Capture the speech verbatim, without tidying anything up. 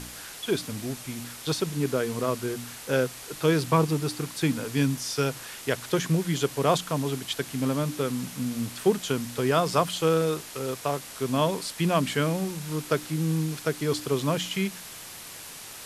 że jestem głupi, że sobie nie dają rady. To jest bardzo destrukcyjne, więc jak ktoś mówi, że porażka może być takim elementem twórczym, to ja zawsze tak no, spinam się w, takim, w takiej ostrożności